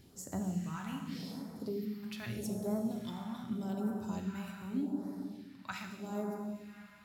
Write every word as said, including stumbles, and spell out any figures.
and our body. Today's mantra is Ben Om Mani Padme Hum. I have live